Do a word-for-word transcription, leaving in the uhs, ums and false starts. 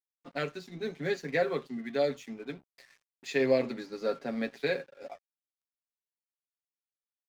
Ertesi gün dedim ki Veysel gel bakayım bir daha ölçeyim dedim. Şey vardı bizde zaten metre.